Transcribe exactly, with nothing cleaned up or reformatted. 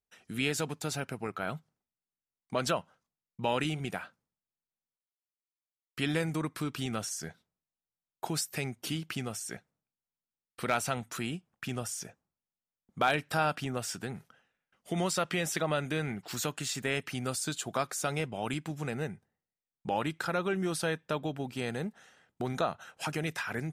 위에서부터 살펴볼까요? 먼저 머리입니다. 빌렌도르프 비너스, 코스텐키 비너스, 브라상프이 비너스, 말타 비너스 등 호모사피엔스가 만든 구석기 시대의 비너스 조각상의 머리 부분에는 머리카락을 묘사했다고 보기에는 뭔가 확연히 다른